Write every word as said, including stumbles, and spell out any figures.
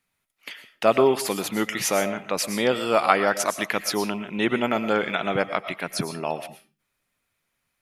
Dadurch soll es möglich sein, dass mehrere Ajax-Applikationen nebeneinander in einer Web-Applikation laufen.